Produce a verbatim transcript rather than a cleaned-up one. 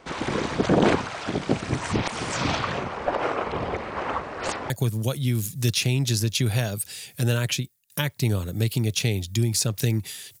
With what you've, the changes that you have, and then actually acting on it, making a change, doing something